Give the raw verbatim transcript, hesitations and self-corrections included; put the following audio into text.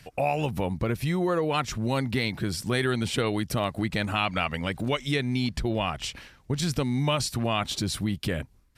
all of them, but if you were to watch one game, because later in the show we talk weekend hobnobbing, like what you need to watch, which is the must-watch this weekend?